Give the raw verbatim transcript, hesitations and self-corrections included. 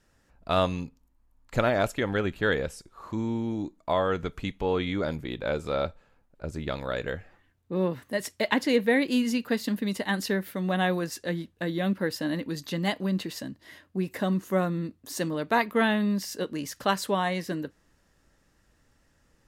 Um, can I ask you, I'm really curious, who are the people you envied as a as a young writer? Oh, that's actually a very easy question for me to answer from when I was a, a young person, and it was Jeanette Winterson. We come from similar backgrounds, at least class-wise, and the